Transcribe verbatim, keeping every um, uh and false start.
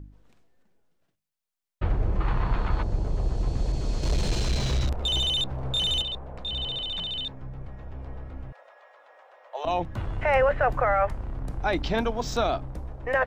Hello? Hey, what's up, Carl? Hey, Kendall, what's up? Not